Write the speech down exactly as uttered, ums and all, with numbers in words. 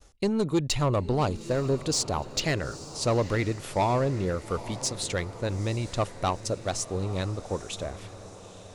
In the good town of Blythe there lived a stout tanner, celebrated far and near for feats of strength and many tough bouts at wrestling and the quarterstaff.